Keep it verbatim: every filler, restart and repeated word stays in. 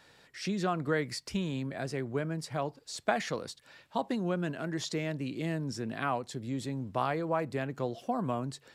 She's on Greg's team as a women's health specialist, helping women understand the ins and outs of using bioidentical hormones